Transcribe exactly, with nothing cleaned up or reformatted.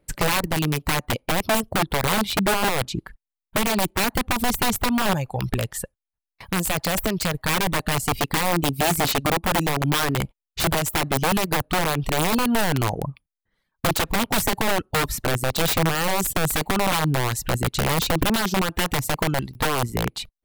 clar delimitate etnic, cultural și biologic. În realitate, povestea este mult mai complexă. Însă această încercare de a clasifica indivizii și grupurile umane și de a stabili legătura între ele nu e nouă. Începând cu secolul optsprezece și mai ales în secolul al nouăsprezecelea și în prima jumătate a secolului douăzeci,